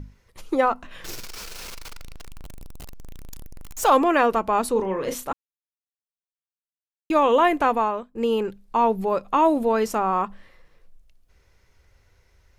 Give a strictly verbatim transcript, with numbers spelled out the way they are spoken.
Ja se on monella tapaa surullista. Jollain tavalla niin auvo, auvoisaa